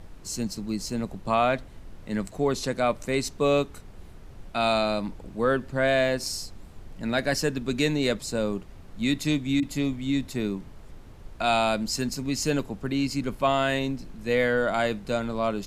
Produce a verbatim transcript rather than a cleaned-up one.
Sensibly Cynical Pod. And of course, check out Facebook, um, WordPress, and like I said at the beginning of the episode, YouTube, YouTube, YouTube. Um, Sensibly Cynical, pretty easy to find. There I've done a lot of